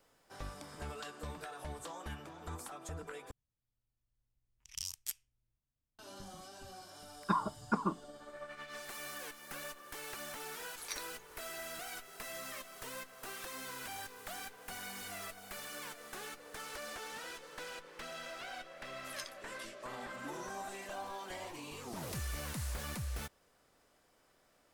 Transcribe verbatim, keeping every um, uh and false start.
Never let go, gotta hold on and not stop till the break.